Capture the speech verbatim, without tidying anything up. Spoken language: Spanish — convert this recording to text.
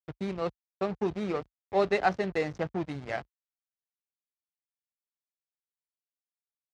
vecinos son judíos o de ascendencia judía.